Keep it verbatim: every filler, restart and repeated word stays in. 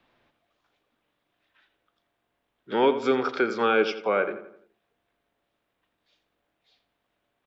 Ну, дзынг ты знаешь, парень.